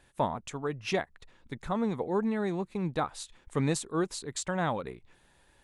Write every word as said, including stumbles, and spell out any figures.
fought to reject the coming of ordinary-looking dust from this Earth's externality.